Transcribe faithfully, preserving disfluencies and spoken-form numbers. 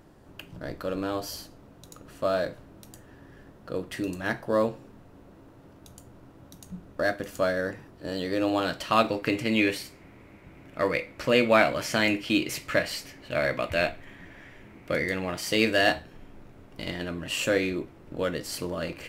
Alright, go to mouse, go to five, go to macro, rapid fire, and you're going to want to toggle continuous, or wait, play while assigned key is pressed. Sorry about that. But you're going to want to save that, and I'm going to show you what it's like.